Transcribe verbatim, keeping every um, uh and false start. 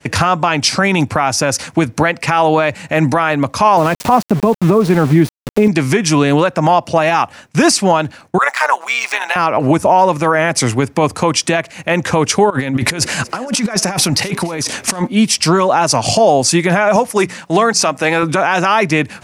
the combine training process with Brent Callaway and Brian McCall. And I tossed to both of those interviews individually, and we'll let them all play out. This one, we're going to kind of weave in and out with all of their answers with both Coach Deck and Coach Horgan, because I want you guys to have some takeaways from each drill as a whole, so you can have, hopefully learn something, as I did,